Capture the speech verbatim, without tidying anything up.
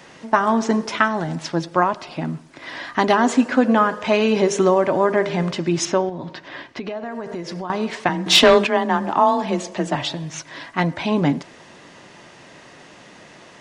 thousand talents was brought to him. And as he could not pay, his Lord ordered him to be sold, together with his wife and children and all his possessions, and payment